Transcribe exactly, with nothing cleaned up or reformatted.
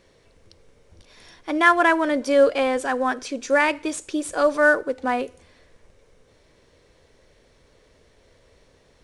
And now what I want to do is I want to drag this piece over with my